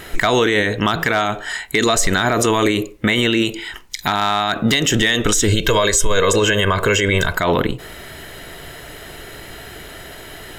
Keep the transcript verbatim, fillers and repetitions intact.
Kalórie, makra, jedlá si nahradzovali, menili a deň čo deň proste hitovali svoje rozloženie makroživín a kalórií.